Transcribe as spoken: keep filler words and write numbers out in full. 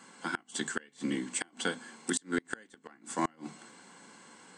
Perhaps to create a new chapter, we simply create a blank file